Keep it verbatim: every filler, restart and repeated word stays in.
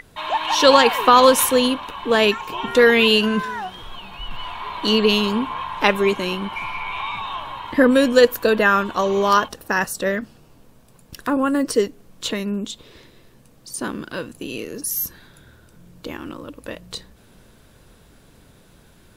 She'll like fall asleep like during eating, everything. Her moodlets go down a lot faster. I wanted to change some of these down a little bit.